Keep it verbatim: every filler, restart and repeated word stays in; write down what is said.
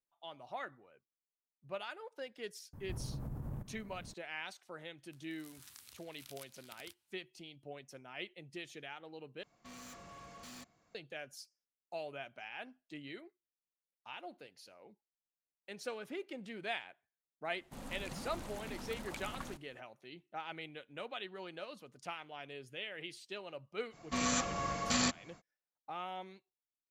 on the hardwood. But I don't think it's it's too much to ask for him to do twenty points a night, fifteen points a night, and dish it out a little bit. I think that's all that bad. Do you? I don't think so. And so if he can do that, right, and at some point Xavier Johnson get healthy, I mean, nobody really knows what the timeline is there. He's still in a boot, which is fine. Um,